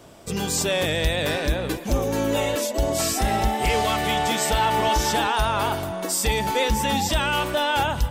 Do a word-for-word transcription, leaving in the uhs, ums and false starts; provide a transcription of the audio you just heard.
No céu, no mesmo céu, eu a vi desabrochar, ser desejada.